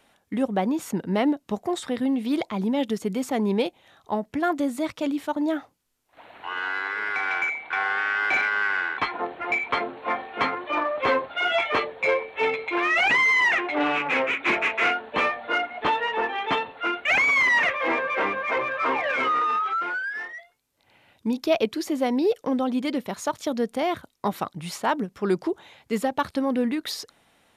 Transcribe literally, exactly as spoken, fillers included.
L'urbanisme même pour construire une ville à l'image de ces dessins animés en plein désert californien. Mickey et tous ses amis ont dans l'idée de faire sortir de terre, enfin du sable pour le coup, des appartements de luxe